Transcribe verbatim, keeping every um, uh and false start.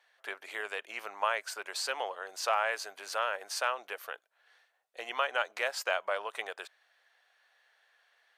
To be able to hear that even mics that are similar in size and design sound different. And you might not guess that by looking at the